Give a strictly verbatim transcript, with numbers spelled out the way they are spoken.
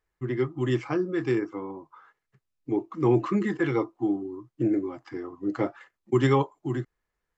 우리가 우리 삶에 대해서 뭐 너무 큰 기대를 갖고 있는 것 같아요. 그러니까 우리가 우리